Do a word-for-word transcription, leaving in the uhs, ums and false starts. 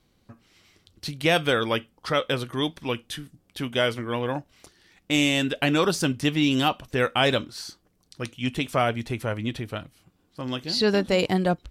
together, like as a group, like two two guys and a girl, and I noticed them divvying up their items. Like, you take five, you take five, and you take five. Something like that. So that they end up